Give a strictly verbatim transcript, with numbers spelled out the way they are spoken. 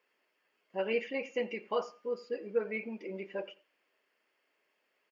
Tariflich sind die Postbusse überwiegend in die Verkehrsverbünde